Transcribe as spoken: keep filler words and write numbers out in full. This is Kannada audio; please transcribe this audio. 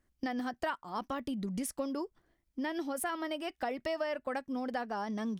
ನನ್ ಹತ್ರ ಆ ಪಾಟಿ ದುಡ್ಡಿಸ್ಕೊಂಡು ನನ್ ಹೊಸ ಮನೆಗೆ ಕಳಪೆ ವೈರ್ ಕೊಡಕ್ ನೋಡ್ದಾಗ ನಂಗ್